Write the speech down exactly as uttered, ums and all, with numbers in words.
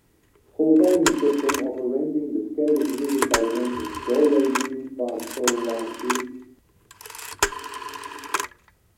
whole value system of arranging the scale of music by arranging do, re, mi, fa, sol, la, si.